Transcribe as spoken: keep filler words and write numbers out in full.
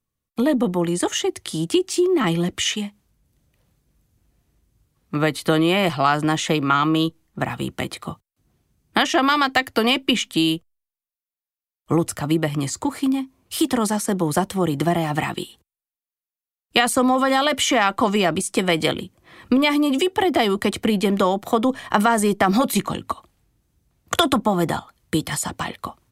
lebo boli zo všetkých detí najlepšie. Veď to nie je hlas našej mamy, vraví Peťko. Naša mama takto nepiští. Ľudská vybehne z kuchyne, chytro za sebou zatvorí dvere a vraví. Ja som oveľa lepšia ako vy, aby ste vedeli. Mňa hneď vypredajú, keď prídem do obchodu a vás je tam hocikoľko. Kto to povedal? Pýta sa Paľko.